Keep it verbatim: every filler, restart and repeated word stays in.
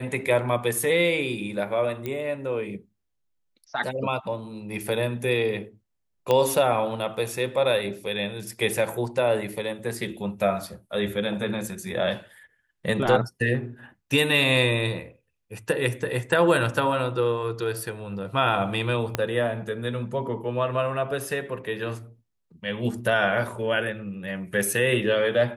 gente que arma P C y las va vendiendo y Exacto. arma con diferentes cosas una P C para diferentes, que se ajusta a diferentes circunstancias, a diferentes necesidades. Claro. Entonces, tiene, está, está, está bueno, está bueno todo, todo ese mundo. Es más, a mí me gustaría entender un poco cómo armar una P C porque yo me gusta jugar en, en P C y ya verás